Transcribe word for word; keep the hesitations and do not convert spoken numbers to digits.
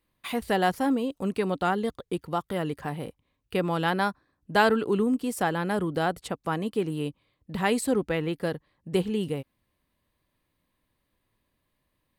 حِث ثلاثہ میں ان کے متعلق ایک واقعہ لکھا ہے کہ مولانا دارالعلوم کی سالانہ روداد چھپوانے کے لیے ڈھائی سو روپے لے کر دہلی گئے۔